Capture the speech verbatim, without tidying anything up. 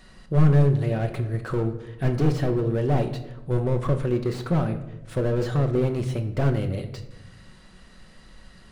One only I can recall, and it I will relate, or more properly describe, for there was hardly anything done in it.